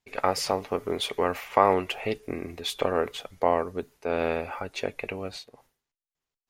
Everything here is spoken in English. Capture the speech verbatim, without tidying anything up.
Assault weapons were found hidden in the storage bar with the hijacked vessel.